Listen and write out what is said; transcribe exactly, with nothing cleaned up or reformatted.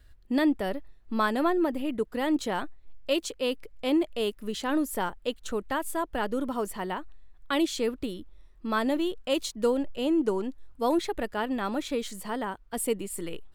नंतर, मानवांमध्ये डुकरांच्या एच एक एन एक विषाणूचा एक छोटासा प्रादुर्भाव झाला आणि शेवटी मानवी एच दोन एन दोन वंशप्रकार नामशेष झाला असे दिसले.